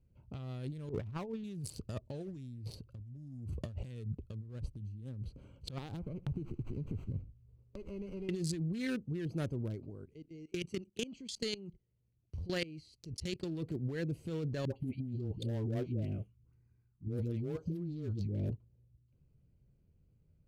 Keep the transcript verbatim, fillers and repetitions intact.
Uh, you know, Howie is uh, always a move ahead of the rest of the G Ms. So I, I, I think it's interesting. And, and, and it is a weird, weird's not the right word. It, it, it's an interesting place to take a look at where the Philadelphia Eagles are right now. Where they were three years ago.